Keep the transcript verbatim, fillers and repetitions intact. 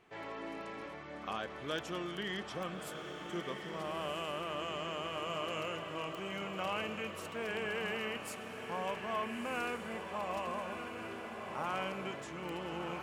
I pledge allegiance to the flag of the United States of America and to